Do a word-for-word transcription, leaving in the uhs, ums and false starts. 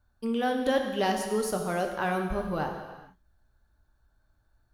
ইংলণ্ডত Glasgow চহৰত আৰম্ভ হোৱা